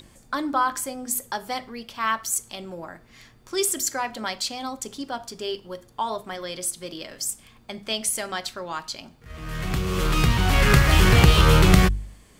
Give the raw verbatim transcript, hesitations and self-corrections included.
unboxings, event recaps, and more. Please subscribe to my channel to keep up to date with all of my latest videos. And thanks so much for watching.